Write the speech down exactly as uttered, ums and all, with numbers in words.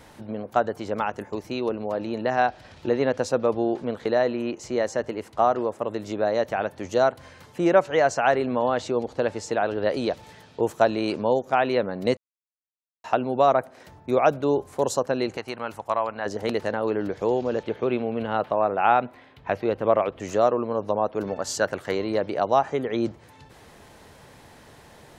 من قادة جماعة الحوثي والموالين لها الذين تسببوا من خلال سياسات الإفقار وفرض الجبايات على التجار في رفع أسعار المواشي ومختلف السلع الغذائية. وفقا لموقع اليمن نت، المبارك يعد فرصة للكثير من الفقراء والنازحين لتناول اللحوم التي حرموا منها طوال العام، حيث يتبرع التجار والمنظمات والمؤسسات الخيرية بأضاحي العيد